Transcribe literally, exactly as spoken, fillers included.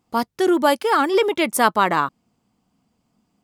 பத்து ரூபாய்க்கு அன்லிமிடெட் சாப்பாடா?